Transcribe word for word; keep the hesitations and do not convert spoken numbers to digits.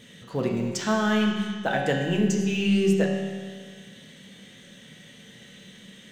recording in time, that I've done the interviews, that